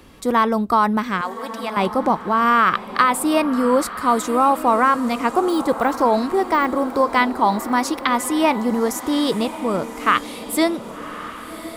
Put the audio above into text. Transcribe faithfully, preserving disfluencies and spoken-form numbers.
จุฬาลงกรณ์มหาวิทยาลัยก็บอกว่า อาเซียน Youth Cultural Forum นะคะก็มีจุดประสงค์เพื่อการรวมตัวกันของสมาชิกอาเซียน University Network ค่ะซึ่ง